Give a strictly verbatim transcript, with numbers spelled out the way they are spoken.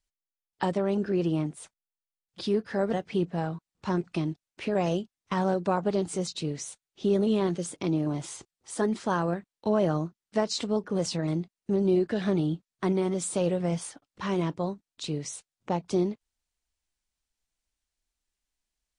Other ingredients: cucurbita pepo, pumpkin puree, aloe barbadensis juice, Helianthus annuus, sunflower oil, vegetable glycerin, manuka honey, ananas sativus, pineapple juice, pectin.